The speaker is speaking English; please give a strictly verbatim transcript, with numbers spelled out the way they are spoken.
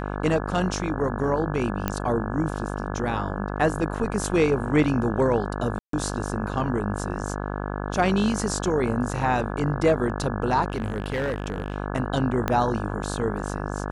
in a country where girl babies are ruthlessly drowned as the quickest way of ridding the world of useless encumbrances, Chinese historians have endeavored to blacken her character and undervalue her services.